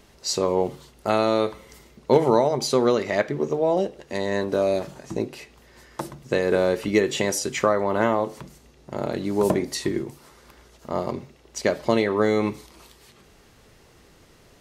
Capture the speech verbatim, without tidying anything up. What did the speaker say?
So uh, overall, I'm still really happy with the wallet, and uh, I think that uh, if you get a chance to try one out, uh, you will be too. Um, it's got plenty of room.